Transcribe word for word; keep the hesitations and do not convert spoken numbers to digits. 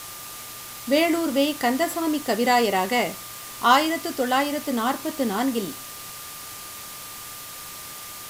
வேளூர் வே கந்தசாமி கவிராயராக ஆயிரத்து தொள்ளாயிரத்து நாற்பத்து நான்கில்